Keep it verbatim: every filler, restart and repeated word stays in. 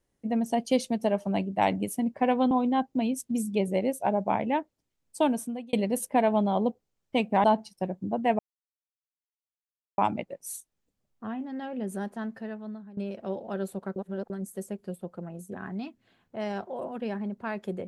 Bir de mesela Çeşme tarafına gider gezer. Hani karavanı oynatmayız. Biz gezeriz arabayla. Sonrasında geliriz karavanı alıp tekrar Datça tarafında devam ederiz. Aynen öyle. Zaten karavanı hani o ara sokaklara falan istesek de sokamayız yani. Ee, o- oraya hani park ederiz.